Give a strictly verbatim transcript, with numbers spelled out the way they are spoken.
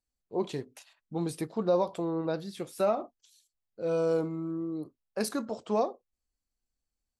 Ok. Bon, mais c'était cool d'avoir ton avis sur ça. Euh, Est-ce que pour toi,